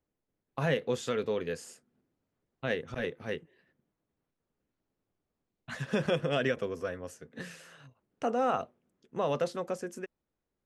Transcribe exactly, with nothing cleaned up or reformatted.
はい、おっしゃる通りです。はい、はい、はい。ありがとうございます。ただ、まあ私の仮説で